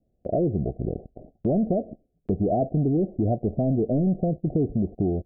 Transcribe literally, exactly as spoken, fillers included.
eligible for this. One catch, if you opt into this, you have to find your own transportation to school.